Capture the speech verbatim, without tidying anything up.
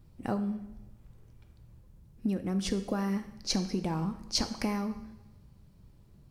Ông... Nhiều năm trôi qua, trong khi đó Trọng Cao